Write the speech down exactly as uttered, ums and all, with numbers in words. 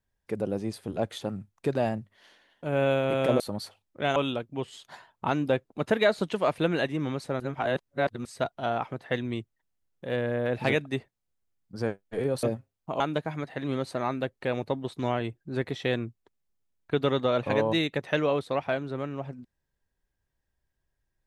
كده لذيذ في الاكشن كده يعني. الكلام أه مثلا. يعني اقول لك بص، عندك ما ترجع اصلا تشوف افلام القديمه مثلا زي حياة ادم السقا، احمد حلمي، أه زي, الحاجات دي. زي ايه اصلا؟ عندك احمد حلمي مثلا، عندك مطب صناعي، زكي شان، كده رضا، الحاجات اه. دي كانت حلوه قوي صراحه ايام زمان الواحد.